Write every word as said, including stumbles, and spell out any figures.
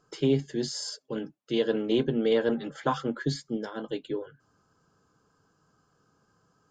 Tethys und deren Nebenmeeren in flachen küstennahen Regionen.